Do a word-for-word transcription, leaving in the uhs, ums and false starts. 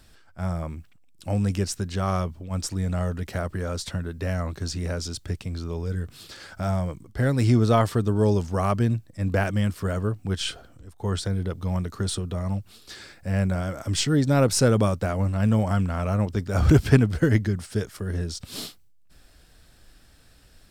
um, only gets the job once Leonardo DiCaprio has turned it down because he has his pickings of the litter. Um, apparently, he was offered the role of Robin in Batman Forever, which, of course, ended up going to Chris O'Donnell. And uh, I'm sure he's not upset about that one. I know I'm not. I don't think that would have been a very good fit for his